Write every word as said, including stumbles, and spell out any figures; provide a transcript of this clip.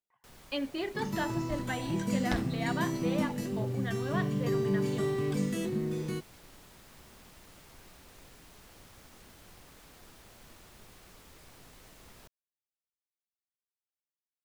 En ciertos casos el país que la empleaba le aplicó una nueva denominación.